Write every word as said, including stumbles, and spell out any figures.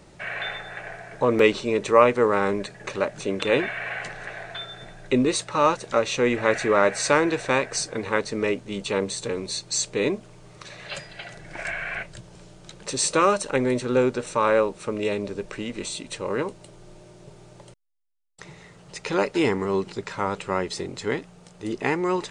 on making a drive around collecting game. In this part I'll show you how to add sound effects and how to make the gemstones spin. To start, I'm going to load the file from the end of the previous tutorial. To collect the emerald, the card drives into it. The emerald